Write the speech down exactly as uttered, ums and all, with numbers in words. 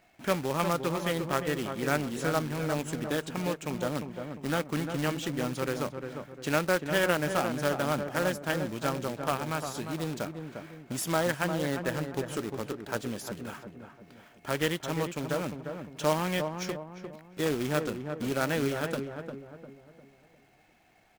한편 모하마드 후세인 바게리 이란 이슬람 혁명 수비대 참모총장은 이날 군 기념식 연설에서 지난달 테헤란에서 암살당한 팔레스타인 무장정파 하마스 일 인자 이스마일 하니에에 대한 복수를 거듭 다짐했습니다. 바게리 참모총장은 저항의 축에 의하든 이란에 의하든